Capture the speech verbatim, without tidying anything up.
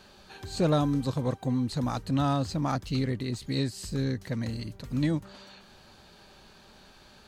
سلام زخبركم سمعتنا سمعتي راديو اس بي اس كما تقنيو